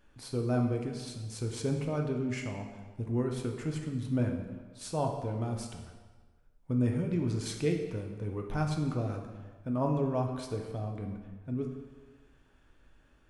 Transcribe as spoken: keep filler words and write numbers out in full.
Sir Lambicus and Sir Centri de Luchon, that were Sir Tristram's men, sought their master. When they heard he was escaped them, they were passing glad, and on the rocks they found him, and with